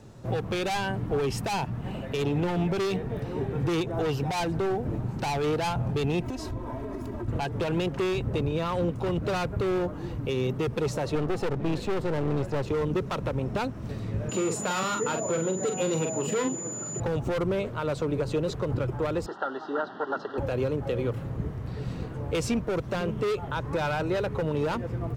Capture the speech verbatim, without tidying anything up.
Opera o está el nombre de Osvaldo Tavera Benítez. Actualmente tenía un contrato eh, de prestación de servicios en la administración departamental que estaba actualmente en ejecución conforme a las obligaciones contractuales establecidas por la Secretaría del Interior. Es importante aclararle a la comunidad